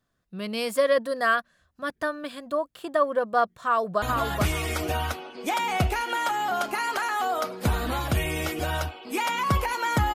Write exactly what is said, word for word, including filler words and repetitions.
ꯃꯦꯅꯦꯖꯔ ꯑꯗꯨꯅ ꯃꯇꯝ ꯍꯦꯟꯗꯣꯛꯈꯤꯗꯧꯔꯕ ꯐꯥꯎꯕ